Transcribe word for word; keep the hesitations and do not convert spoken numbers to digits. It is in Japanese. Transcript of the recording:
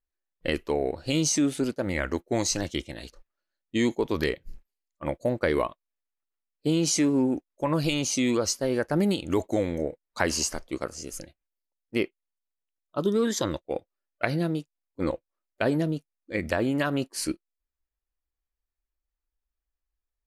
えっと、編集するためには録音しなきゃいけないということで、あの、今回は、編集、この編集がしたいがために録音を開始したっていう形ですね。で、Adobe Auditionのこう、ダイナミックの、ダイナミック、え、ダイナミクス